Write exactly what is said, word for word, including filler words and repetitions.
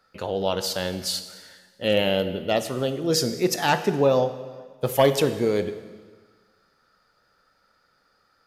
make a whole lot of sense and that sort of thing. Listen, it's acted well. The fights are good.